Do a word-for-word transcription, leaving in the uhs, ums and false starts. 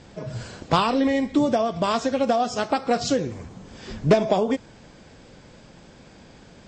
පාර්ලිමේන්තුව දවස් මාසයකට දවස් අටක් රැස් වෙනවා. දැන් පහුගිය